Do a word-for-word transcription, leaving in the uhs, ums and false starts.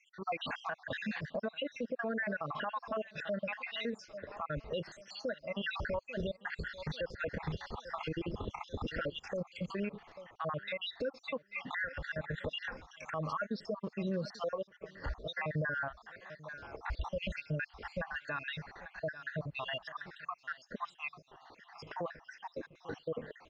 It's going on a top of it's like any just like um obviously I'm using a slow and uh and uh